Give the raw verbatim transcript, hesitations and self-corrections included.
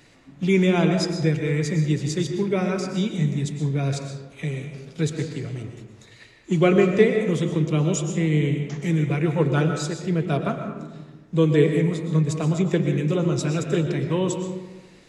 lineales de redes en dieciséis pulgadas y en diez pulgadas eh, respectivamente. Igualmente nos encontramos eh, en el barrio Jordán, séptima etapa, donde, hemos, donde estamos interviniendo las manzanas treinta y dos,